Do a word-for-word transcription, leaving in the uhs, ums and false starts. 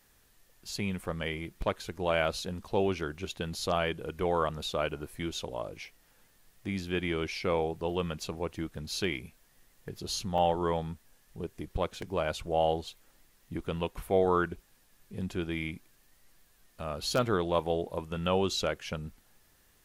seen from a plexiglass enclosure just inside a door on the side of the fuselage. These videos show the limits of what you can see. It's a small room with the plexiglass walls. You can look forward into the uh, center level of the nose section,